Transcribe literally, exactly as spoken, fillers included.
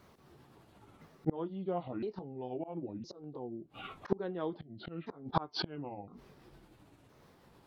我依家喺銅鑼灣偉新道，附近有停車場泊車嗎？